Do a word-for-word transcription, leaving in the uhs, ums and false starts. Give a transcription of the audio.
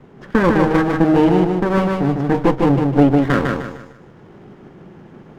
Further, one of the main inspirations for Dickens' Bleak House